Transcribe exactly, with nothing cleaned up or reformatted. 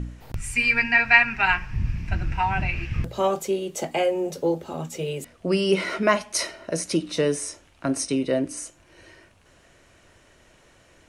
See you in November for the party. Party to end all parties. We met as teachers and students.